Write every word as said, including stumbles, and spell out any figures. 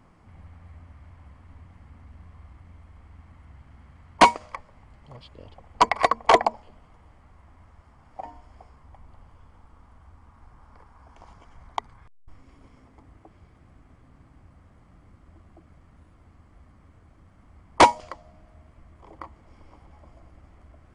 That's dead.